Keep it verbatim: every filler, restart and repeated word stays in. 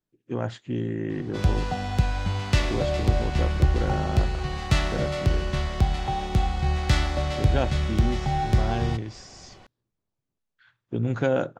Eu acho que eu vou eu acho que eu vou voltar a procurar terapia. Eu já fiz, mas eu nunca